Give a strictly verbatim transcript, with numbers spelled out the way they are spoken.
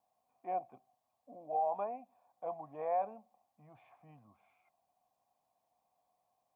entre o homem, a mulher e os filhos.